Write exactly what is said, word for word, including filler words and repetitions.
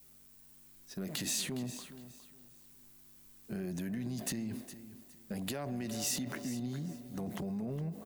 C'est la question euh, de l'unité. Garde mes disciples unis dans ton nom,